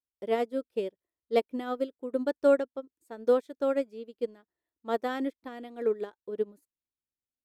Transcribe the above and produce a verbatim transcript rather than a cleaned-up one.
രാജു ഖേർ ലക്നൗവിൽ കുടുംബത്തോടൊപ്പം സന്തോഷത്തോടെ ജീവിക്കുന്ന മതാനുഷ്ഠാനങ്ങളുള്ള ഒരു മുസ്ലിം